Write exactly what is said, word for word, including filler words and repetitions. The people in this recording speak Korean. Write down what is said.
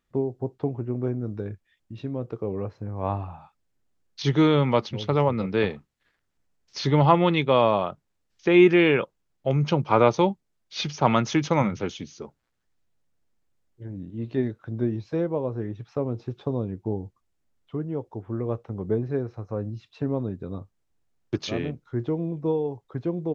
또 보통 그 정도 했는데 이십만 원대가 올랐어요. 와, 지금 마침 너무 찾아봤는데 비싸졌다. 지금 하모니가 세일을 엄청 받아서 십사만 칠천 원에 살 수 있어. 이게 근데 이 세일 박아서 십사만 칠천 원이고 조니워커 블루 같은 거 맨세에서 사서 한 이십칠만 원이잖아. 그치? 나는 그 정도 그 정도